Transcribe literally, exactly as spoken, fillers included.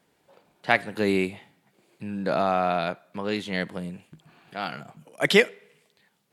technically uh, Malaysian airplane. I don't know. I can't.